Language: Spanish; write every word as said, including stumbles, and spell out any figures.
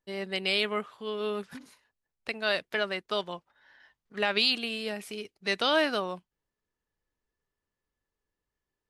eh, The Neighborhood, tengo, de- pero de todo. La Billy, así, de todo, de todo.